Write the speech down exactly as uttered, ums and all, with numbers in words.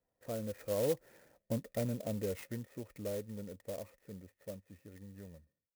fallene Frau und einen an der Schwindsucht leidenden etwa achtzehn- bis zwanzigjährigen Jungen.